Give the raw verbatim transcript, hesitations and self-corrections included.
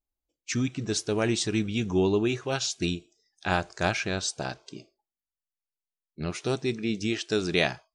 Чуйке доставались рыбьи головы и хвосты, а от каши остатки. «Ну что ты глядишь-то зря?